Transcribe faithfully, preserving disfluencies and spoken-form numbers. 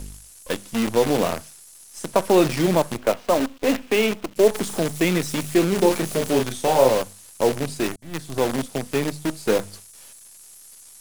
É que, vamos lá. Você está falando de uma aplicação? Perfeito, poucos containers, sim, porque eu não gosto de compor só alguns serviços, alguns containers, tudo certo.